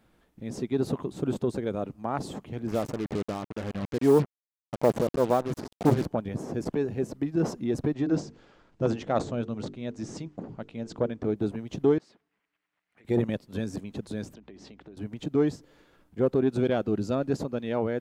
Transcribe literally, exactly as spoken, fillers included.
Em seguida, solicitou ao secretário Márcio que realizasse a leitura da ata da reunião anterior, a qual foi aprovada as correspondências recebidas e expedidas das indicações números quinhentos e cinco a quinhentos e quarenta e oito de dois mil e vinte e dois, requerimento duzentos e vinte a duzentos e trinta e cinco de dois mil e vinte e dois, de autoria dos vereadores Anderson, Daniel, Edson,